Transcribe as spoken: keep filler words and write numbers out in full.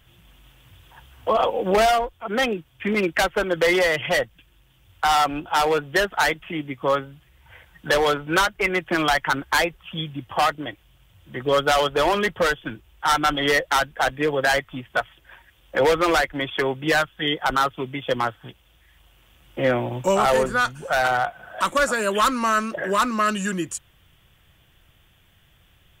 Well, well, I mean, to me, customer be ahead. Um, I was just I T because there was not anything like an I T department because I was the only person. And I mean, I, I deal with I T stuff. It wasn't like Michelle Biasi and also Bishemasi. You know, oh, I was. That, uh, I quite say a one man, one man unit.